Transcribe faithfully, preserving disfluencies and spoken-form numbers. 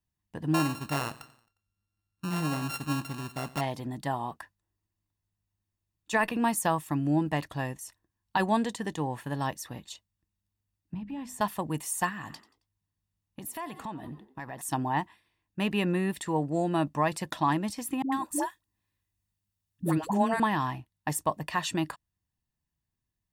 But the morning forgot. No one could need to leave their bed in the dark. Dragging myself from warm bedclothes, I wandered to the door for the light switch. Maybe I suffer with SAD. It's fairly common, I read somewhere. Maybe a move to a warmer, brighter climate is the answer? From the corner of my eye, I spot the cashmere.